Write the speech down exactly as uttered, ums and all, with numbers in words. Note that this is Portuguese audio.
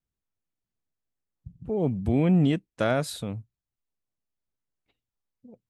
Pô, bonitaço.